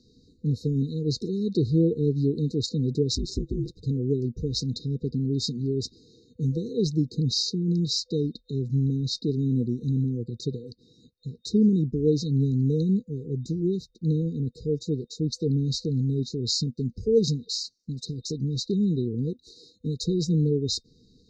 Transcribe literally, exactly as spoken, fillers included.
And Fran, I was glad to hear of your interest in addressing something that's become a really pressing topic in recent years, and that is the concerning state of masculinity in America today. Uh, too many boys and young men are adrift now in a culture that treats their masculine nature as something poisonous, you know, toxic masculinity, right? And it tells them they're responsible.